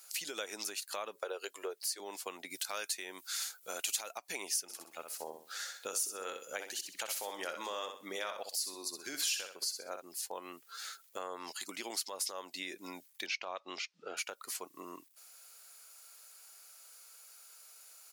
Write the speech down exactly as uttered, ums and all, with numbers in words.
vielerlei Hinsicht, gerade bei der Regulation von Digitalthemen, äh, total abhängig sind von Plattformen. Dass äh, eigentlich die Plattformen ja immer mehr auch zu so Hilfs-Sheriffs werden von ähm, Regulierungsmaßnahmen, die in den Staaten äh, stattgefunden